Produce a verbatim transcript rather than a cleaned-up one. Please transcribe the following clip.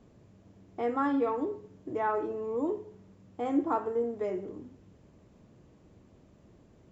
Emma Yong Liao Yingru N Palanivelu